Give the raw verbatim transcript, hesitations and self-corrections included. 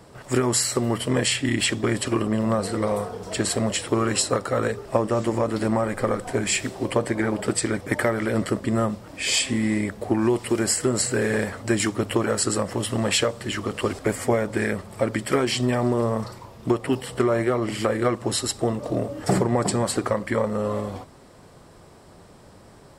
Vreau să mulțumesc și, și băieților minunați de la C S Muncitorul Reșița, care au dat dovadă de mare caracter și cu toate greutățile pe care le întâmpinăm și cu loturi restrânse de jucători. Astăzi am fost numai șapte jucători pe foaia de arbitraj. Ne-am bătut de la egal la egal, pot să spun, cu formația noastră campioană